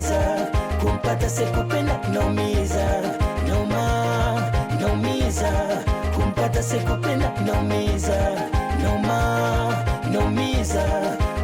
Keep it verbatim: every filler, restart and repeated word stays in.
kumpata sikupenda naumiza, nauma, naumiza, kumpata sikupenda naumiza, nauma, naumiza.